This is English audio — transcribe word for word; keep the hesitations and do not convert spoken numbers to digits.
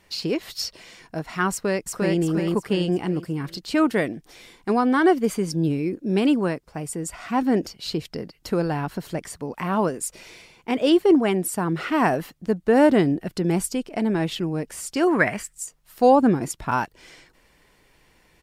shift of housework, cleaning, cleaning cooking cleaning, and looking after children. And while none of this is new, many workplaces haven't shifted to allow for flexible hours. And even when some have, the burden of domestic and emotional work still rests, for the most part,